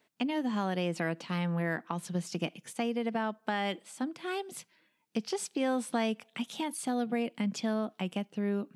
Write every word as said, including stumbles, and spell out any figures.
I know the holidays are a time we're all supposed to get excited about, but sometimes it just feels like I can't celebrate until I get through